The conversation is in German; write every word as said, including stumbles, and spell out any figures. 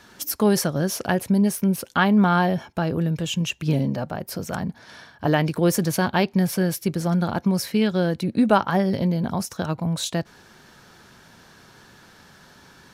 Nichts Größeres, als mindestens einmal bei Olympischen Spielen dabei zu sein. Allein die Größe des Ereignisses, die besondere Atmosphäre, die überall in den Austragungsstätten